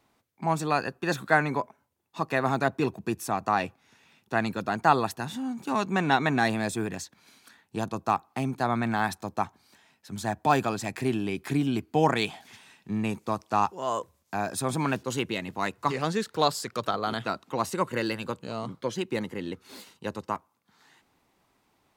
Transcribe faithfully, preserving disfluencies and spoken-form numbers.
mä oon sillä, että pitäisikö käydä niinku hakea vähän jotain pilkkupizzaa tai, tai niinku jotain tällaista. Joo, että mennään, mennään ihmeessä yhdessä. Ja tota, ei mitään, mä mennään edes tota semmoiseen paikalliseen grilliin, Grillipori. Niin tota, wow. äh, se on semmoinen tosi pieni paikka. Ihan siis klassikko tällainen. Klassikko grilli, niinku tosi pieni grilli. Ja tota,